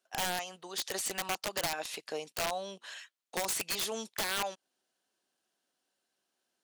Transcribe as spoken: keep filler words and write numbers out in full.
a indústria cinematográfica. Então, conseguir juntar um